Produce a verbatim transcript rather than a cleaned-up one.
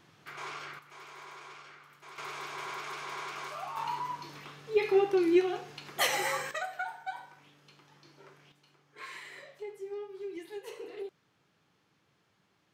Я кого-то убила. Я тебя убью, если ты...